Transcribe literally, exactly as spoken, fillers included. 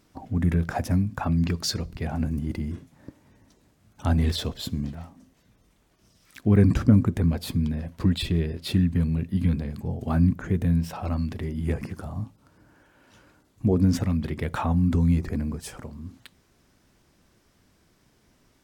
우리를 가장 감격스럽게 하는 일이 아닐 수 없습니다. 오랜 투병 끝에 마침내 불치의 질병을 이겨내고 완쾌된 사람들의 이야기가 모든 사람들에게 감동이 되는 것처럼